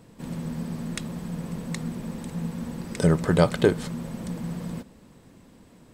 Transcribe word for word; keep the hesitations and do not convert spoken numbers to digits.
that are productive.